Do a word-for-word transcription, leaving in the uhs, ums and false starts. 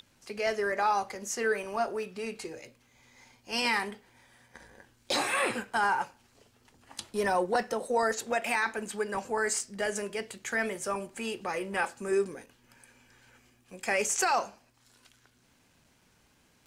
together at all, considering what we do to it. And, uh, you know, what the horse, what happens when the horse doesn't get to trim his own feet by enough movement. Okay, so